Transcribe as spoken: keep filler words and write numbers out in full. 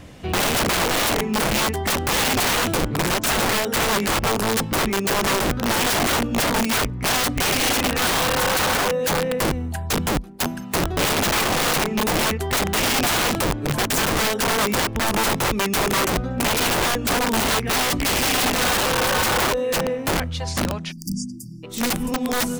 Purchase your